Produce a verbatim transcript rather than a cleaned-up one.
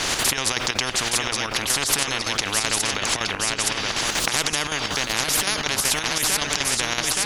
feels like the dirt's a little bit more consistent and he can ride a little bit harder, ride a little bit harder. I haven't ever been asked that, but it's certainly something that